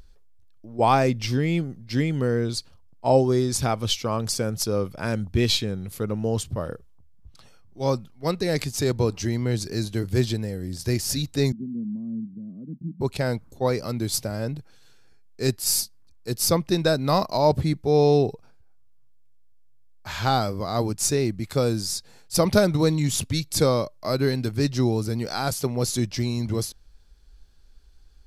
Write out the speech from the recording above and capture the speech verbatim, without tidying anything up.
why dream dreamers always have a strong sense of ambition for the most part. Well, one thing I could say about dreamers is they're visionaries. They see things in their minds that other people can't quite understand. It's it's something that not all people have, I would say, because sometimes when you speak to other individuals and you ask them what's their dreams, what's